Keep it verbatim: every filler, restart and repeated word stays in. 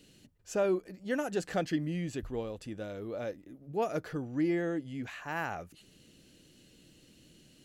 So you're not just country music royalty, though. Uh, what a career you have.